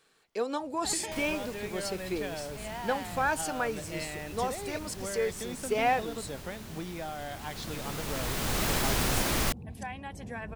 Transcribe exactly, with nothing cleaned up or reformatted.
Eu não gostei do que você fez. Não faça mais isso. Nós temos que ser sinceros. I'm trying not to drive